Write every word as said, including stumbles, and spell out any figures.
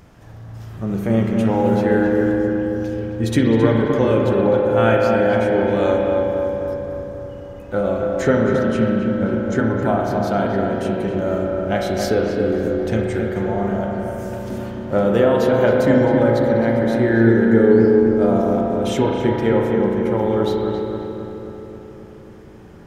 On the fan controls here, these two little rubber plugs are what hides the actual uh, uh, trimmers that you, uh, trimmer pots inside here that you can uh, actually set the temperature to come on at. Uh, they also have two Molex connectors here that go uh, a short pigtail for your controllers.